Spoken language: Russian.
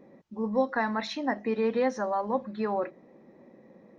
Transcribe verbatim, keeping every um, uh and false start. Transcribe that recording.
Глубокая морщина перерезала лоб Георгия.